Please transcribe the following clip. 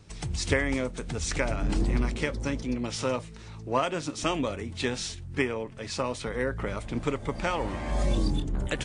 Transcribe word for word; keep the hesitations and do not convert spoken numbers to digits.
staring up at the sky, and I kept thinking to myself, why doesn't somebody just build a saucer aircraft and put a propeller on it?